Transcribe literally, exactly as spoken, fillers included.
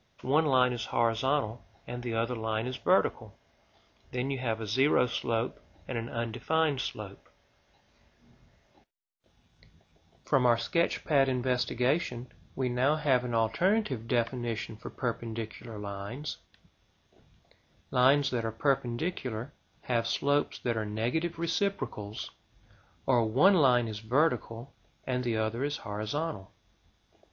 one line is horizontal and the other line is vertical. Then you have a zero slope and an undefined slope. From our sketchpad investigation, we now have an alternative definition for perpendicular lines. Lines that are perpendicular have slopes that are negative reciprocals, or one line is vertical and the other is horizontal.